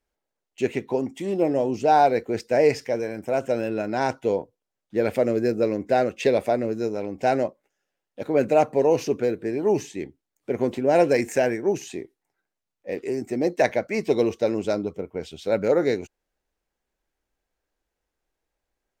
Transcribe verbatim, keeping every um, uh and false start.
cioè che continuano a usare questa esca dell'entrata nella NATO, gliela fanno vedere da lontano, ce la fanno vedere da lontano, è come il drappo rosso per, per i russi, per continuare ad aizzare i russi. E evidentemente ha capito che lo stanno usando per questo, sarebbe ora che